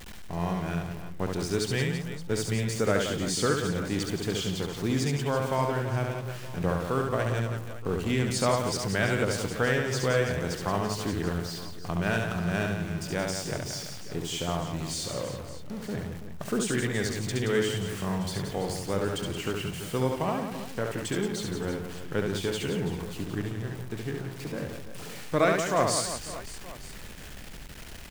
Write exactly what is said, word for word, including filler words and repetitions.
Amen. What does this mean? This means that I should be certain that these petitions are pleasing to our Father in heaven and are heard by him, for he himself has commanded us to pray in this way and has promised to hear us. Amen, amen means yes, yes, it shall be so. Okay. Our first reading is a continuation from Saint Paul's letter to the church in Philippi, chapter two. So we read, read this yesterday. We'll keep reading it here today. But I trust